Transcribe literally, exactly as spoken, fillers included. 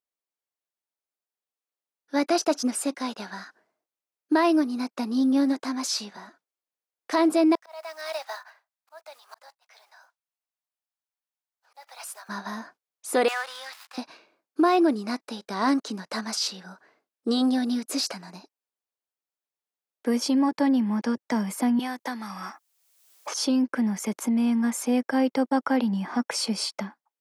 私たちの世界では、迷子になった人形の魂は、完全な体があれば元に戻ってくるの。ラプラスの間は、それを利用して、迷子になっていた暗鬼の魂を人形に移したのね。無事元に戻ったウサギ頭は、シンクの説明が正解とばかりに拍手した。